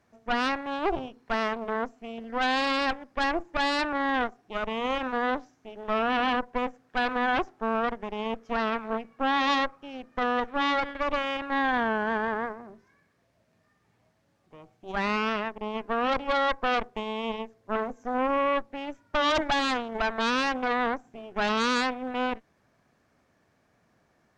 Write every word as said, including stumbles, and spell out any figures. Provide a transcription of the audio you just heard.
Vamos, vamos, si lo alcanzamos, ¿qué haremos si lo pescamos por derecha? Muy poquito volveremos. Decía Gregorio Cortés con su pistola en la mano, síganme.